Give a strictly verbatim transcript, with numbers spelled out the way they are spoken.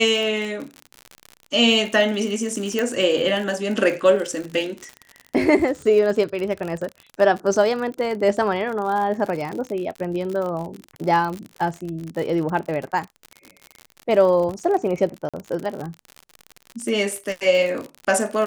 eh, eh, también mis inicios, inicios eh, eran más bien recolors en Paint. Sí, uno siempre inicia con eso. Pero pues obviamente de esa manera uno va desarrollándose y aprendiendo ya así de dibujar de verdad. Pero son las inicios de todos, es verdad. Sí, este, pasé por